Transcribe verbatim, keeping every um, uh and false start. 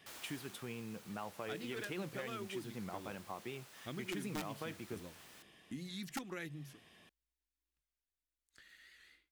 choose between Malphite. You have a Caitlyn pair and you can choose between Malphite and Poppy. You're choosing Malphite because... И в чем разница?